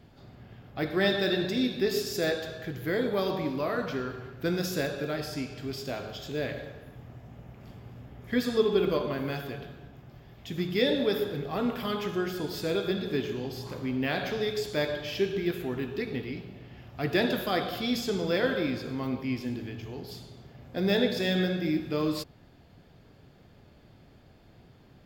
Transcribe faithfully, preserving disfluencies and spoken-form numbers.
I grant that indeed this set could very well be larger than the set that I seek to establish today. Here's a little bit about my method. To begin with an uncontroversial set of individuals that we naturally expect should be afforded dignity, identify key similarities among these individuals, and then examine the, those